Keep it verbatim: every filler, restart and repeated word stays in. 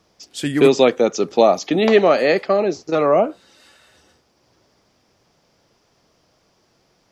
So you feels would... like that's a plus. Can you hear my aircon? Is that all right?